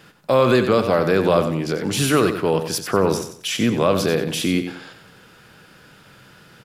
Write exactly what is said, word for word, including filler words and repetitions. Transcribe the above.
Oh, they both are. They love music, which is really cool because Pearl's, she loves it. And she,